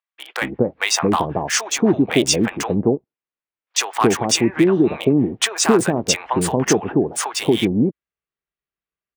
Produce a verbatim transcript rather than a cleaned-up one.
比对，没想到数据库没几分钟就发出尖锐的轰鸣，这下子警方坐不住了，凑近一